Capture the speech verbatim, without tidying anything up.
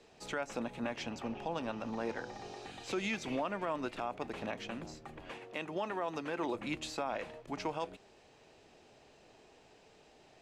stress on the connections when pulling on them later. So use one around the top of the connections and one around the middle of each side, which will help